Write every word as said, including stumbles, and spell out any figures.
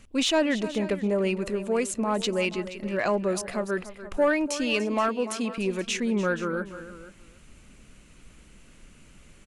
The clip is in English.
We shuddered to think of Millie, with her voice modulated and her elbows covered, pouring tea in the marble teepee of a tree murderer.